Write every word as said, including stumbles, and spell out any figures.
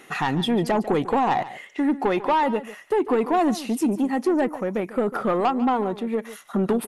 韩剧叫《鬼怪》，就是鬼怪的，对鬼怪的取景地，它就在魁北克，可浪漫了，就是很多